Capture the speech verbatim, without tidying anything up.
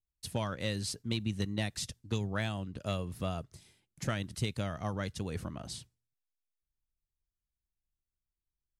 as far as maybe the next go round of uh, trying to take our, our rights away from us.